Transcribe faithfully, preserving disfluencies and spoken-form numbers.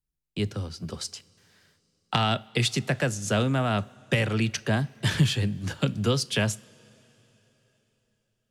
Je toho dosť. A ešte taká zaujímavá perlička, že do, dosť často